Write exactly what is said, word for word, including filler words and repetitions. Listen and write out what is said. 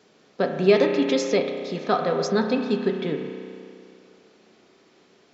But the other teacher said he felt there was nothing he could do.